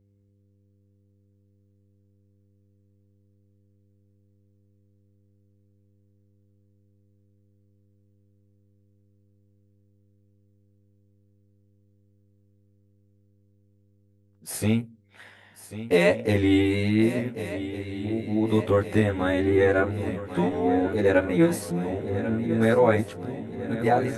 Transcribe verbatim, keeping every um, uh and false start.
Sim. É, ele, o, o doutor Tema, ele era muito, ele era meio assim, um, um herói, tipo, idealizado.